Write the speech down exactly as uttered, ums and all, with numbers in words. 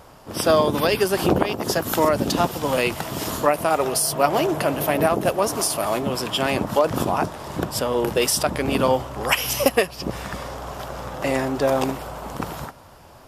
So the leg is looking great, except for the top of the leg, where I thought it was swelling. Come to find out that wasn't swelling, it was a giant blood clot. So they stuck a needle right in it. And, um...